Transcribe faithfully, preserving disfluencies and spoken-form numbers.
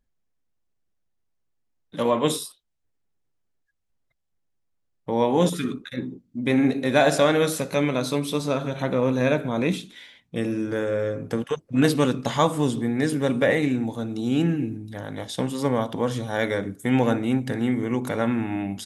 هو بص هو بص ال- ال- بن... لا ثواني بس اكمل عصام صوصة اخر حاجه اقولها لك معلش. ال... انت بتقول بالنسبه للتحفظ بالنسبه لباقي المغنيين، يعني عصام صوصة ما يعتبرش حاجه، في مغنيين تانيين بيقولوا كلام